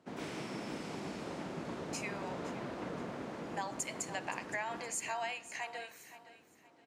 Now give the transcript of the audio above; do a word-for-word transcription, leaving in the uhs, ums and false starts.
to melt into the background is how I kind of